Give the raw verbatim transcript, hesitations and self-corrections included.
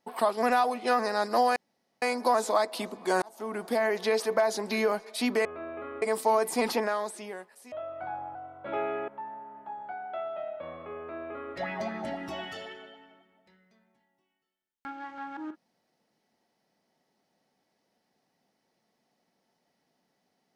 Cross when I was young and I know I ain't going, so I keep a gun. I flew to Paris just to buy some Dior. She begging for attention, I don't see her. See